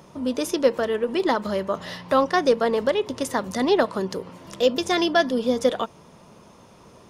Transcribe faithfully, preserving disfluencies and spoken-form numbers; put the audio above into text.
विदेशी बेपार भी लाभ हेब। टंका देवा नेबारे टिके सावधानी रखंतु। एबे जानिबा दुई हजार